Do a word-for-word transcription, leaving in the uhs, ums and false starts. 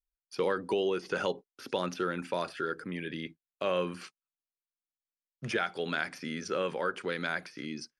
So our goal is to help sponsor and foster a community of Jackal maxis, of Archway maxis,